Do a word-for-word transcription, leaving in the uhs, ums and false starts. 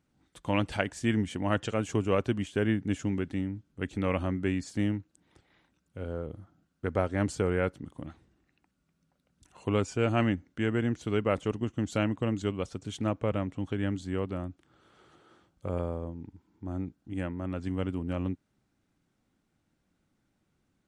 کاملا تکثیر میشه. ما هر چقدر شجاعت بیشتری نشون بدیم و کنار هم بایستیم به بقیه هم سرایت میکنه. خلاصه همین، بیا بریم صدای بچه‌ها رو گوش کنیم. سعی میکنم زیاد وسطش نپرم چون خیلی هم زیادن. من میگم من از این ور دنیا الان